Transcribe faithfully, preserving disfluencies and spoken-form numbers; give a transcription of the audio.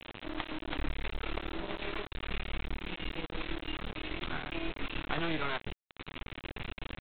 I know you don't have to